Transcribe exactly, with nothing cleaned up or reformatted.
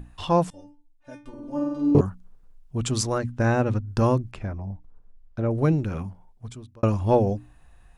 hovel had but one door, which was like that of a dog kennel, and a window, which was but a hole.